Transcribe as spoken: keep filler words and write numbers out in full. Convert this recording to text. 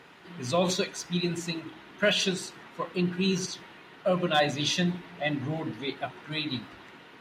is also experiencing pressures for increased urbanization and roadway upgrading.